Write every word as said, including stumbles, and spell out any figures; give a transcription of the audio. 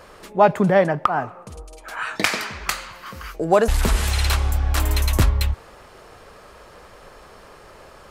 wathunda yena kuqala. What is